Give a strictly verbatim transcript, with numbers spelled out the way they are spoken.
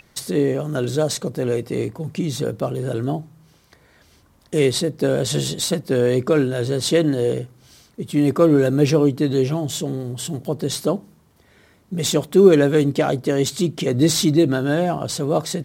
C'était en Alsace quand elle a été conquise par les Allemands. Et cette, cette école alsacienne est, est une école où la majorité des gens sont, sont protestants. Mais surtout, elle avait une caractéristique qui a décidé ma mère, à savoir que